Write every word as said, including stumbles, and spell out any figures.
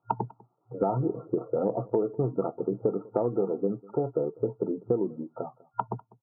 Záhy otěšel a společně s bratry se dostal do regentské péče strýce Ludvíka.